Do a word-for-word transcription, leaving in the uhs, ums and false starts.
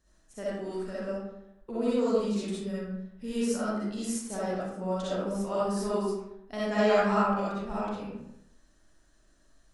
said Wolffellow. "We will lead you to him. He is on the east side of the water with all his souls, and they are hard on departing."